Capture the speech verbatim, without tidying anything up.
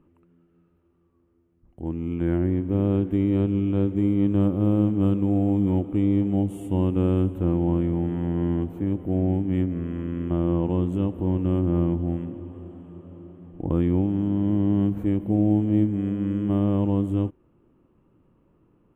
قل لعبادي الذين آمنوا يقيموا الصلاة وينفقوا مما رزقناهم وينفقوا مما رزقناهم